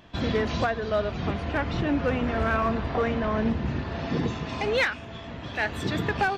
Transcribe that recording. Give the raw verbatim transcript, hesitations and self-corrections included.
See, there's quite a lot of construction going around, going on. And yeah, that's just about